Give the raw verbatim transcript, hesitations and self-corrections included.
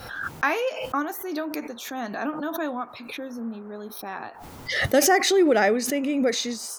I honestly don't get the trend. I don't know if I want pictures of me really fat. That's actually what I was thinking, but she's